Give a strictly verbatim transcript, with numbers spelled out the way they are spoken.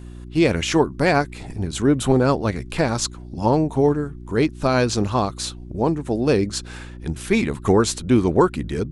He had a short back, and his ribs went out like a cask, long quarter, great thighs and hocks, wonderful legs, and feet, of course, to do the work he did.